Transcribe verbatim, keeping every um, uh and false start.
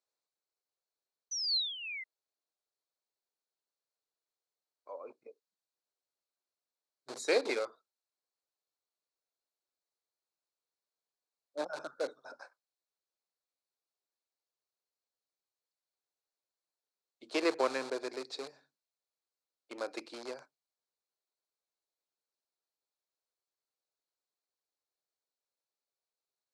Ay, qué ¿en serio? ¿Y qué le pone en vez de leche y mantequilla?